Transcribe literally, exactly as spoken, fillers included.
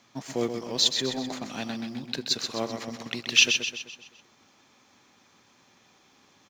Noch folgen Ausführungen von einer Minute zu Fragen von politischer